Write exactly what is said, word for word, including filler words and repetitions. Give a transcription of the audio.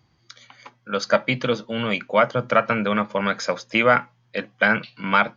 Los capítulos uno y cuatro tratan de una forma exhaustiva el Plan Marshall.